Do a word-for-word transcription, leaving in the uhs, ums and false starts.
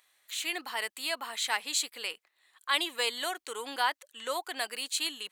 क्षीण भारतीय भाषाही शिकले आणि वेल्लोर तुरुंगात लोकनगरीची लिपी